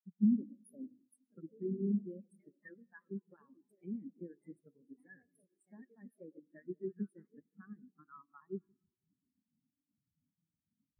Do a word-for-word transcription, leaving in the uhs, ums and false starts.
Beautiful savings, from premium gifts to tote-packing flowers and irresistible desserts. Start by saving thirty-three percent with Prime on all body care.